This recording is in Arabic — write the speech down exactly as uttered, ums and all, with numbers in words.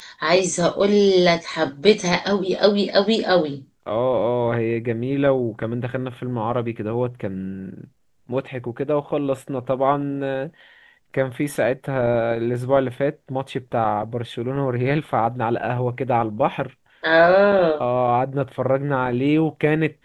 عايزة اقول لك حبيتها قوي قوي قوي قوي. اه اه، هي جميلة، وكمان دخلنا في فيلم عربي كده، هو كان مضحك وكده، وخلصنا طبعا. كان في ساعتها الأسبوع اللي فات ماتش بتاع برشلونة والريال، فقعدنا على قهوة كده على البحر. اه اه، قعدنا اتفرجنا عليه، وكانت